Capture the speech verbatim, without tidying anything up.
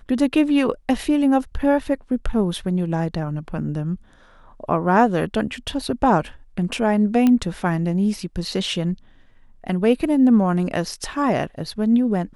Do they give you a feeling of perfect repose when you lie down upon them? Or rather, don't you toss about and try in vain to find an easy position, and waken in the morning as tired as when you went